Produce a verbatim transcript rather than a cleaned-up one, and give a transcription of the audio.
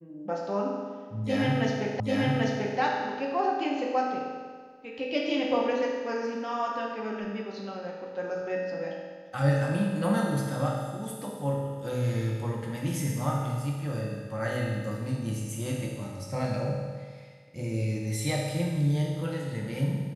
bastón, tienen un espect- tienen un espectáculo. ¿Qué cosa tiene ese cuate? ¿Qué, qué, qué tiene para ofrecer? Puedes decir, no, tengo que verlo en vivo, si no me voy a cortar las venas, a ver. A ver, a mí no me gustaba justo por, eh, por lo que me dices, ¿no? Al principio, el- por ahí en el dos mil diecisiete, cuando estaba en la U, eh, decía, ¿qué miércoles le ven